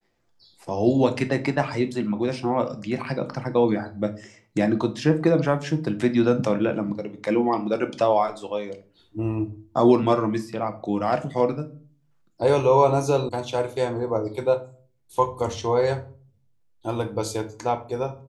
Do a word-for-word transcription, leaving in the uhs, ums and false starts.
فهو كده كده هيبذل مجهود عشان هو دي حاجه اكتر حاجه هو بيحبها. يعني كنت شايف كده، مش عارف شفت الفيديو ده انت ولا لا، لما كانوا بيتكلموا مع المدرب بتاعه وقاعد صغير، امم. اول مره ميسي يلعب كوره، عارف الحوار ده؟ ايوه، اللي هو نزل ما كانش عارف يعمل ايه، بعد كده فكر شويه، قال لك بس هي تتلعب كده،